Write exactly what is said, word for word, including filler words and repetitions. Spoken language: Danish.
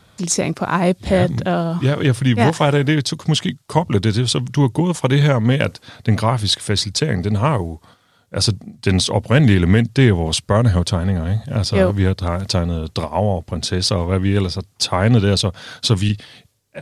digitalisering på iPad. Ja, og, ja, ja fordi ja. hvorfor er det det? Så måske koble det til. Så du har gået fra det her med, at den grafiske facilitering, den har jo, altså dens oprindelige element, det er vores børnehavetegninger, ikke? Altså jo. Vi har tegnet drager og prinsesser og hvad vi ellers har tegnet der, så, så vi